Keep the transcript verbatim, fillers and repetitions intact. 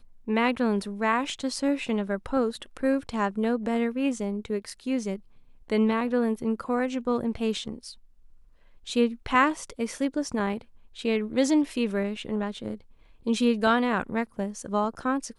Magdalene's rash assertion of her post proved to have no better reason to excuse it than Magdalene's incorrigible impatience. She had passed a sleepless night, she had risen feverish and wretched, and she had gone out reckless of all consequence